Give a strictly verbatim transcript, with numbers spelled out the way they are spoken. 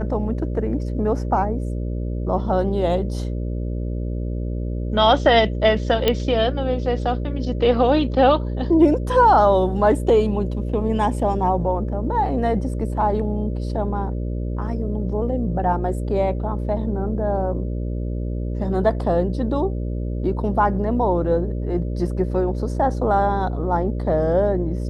Eu tô muito triste. Meus pais, Lohane e Ed. Nossa, é, é só, esse ano vai ser só filme de terror, então? Então, mas tem muito filme nacional bom também, né? Diz que saiu um que chama... Ai, eu não vou lembrar, mas que é com a Fernanda... Fernanda Cândido e com Wagner Moura. Ele diz que foi um sucesso lá, lá em Cannes.